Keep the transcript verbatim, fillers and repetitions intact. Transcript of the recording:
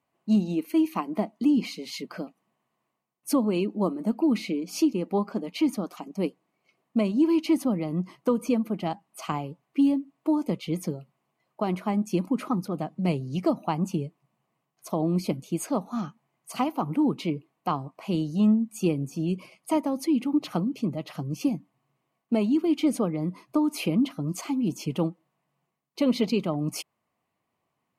意义非凡的历史时刻。作为我们的故事系列播客的制作团队，每一位制作人都肩负着采、编、播的职责，贯穿节目创作的每一个环节，从选题策划、采访录制到配音、剪辑，再到最终成品的呈现，每一位制作人都全程参与其中。正是这种